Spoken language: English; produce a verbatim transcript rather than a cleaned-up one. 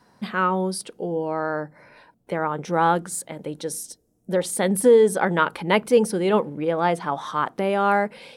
housed or they're on drugs and they just, their senses are not connecting, so they don't realize how hot they are.